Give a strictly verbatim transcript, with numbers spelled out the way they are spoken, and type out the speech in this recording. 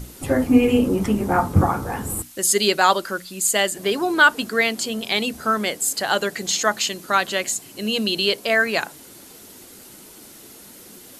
to our community and you think about progress. The city of Albuquerque says they will not be granting any permits to other construction projects in the immediate area.